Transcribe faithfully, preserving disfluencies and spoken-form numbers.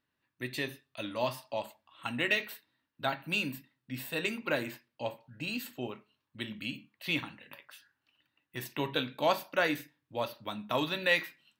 which is a loss of one hundred x. That means the selling price of these four will be three hundred x. His total cost price was one thousand x.